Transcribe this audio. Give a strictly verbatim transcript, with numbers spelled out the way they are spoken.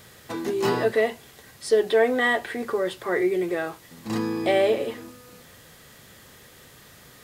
B. Okay. So during that pre-chorus part, you're gonna go A,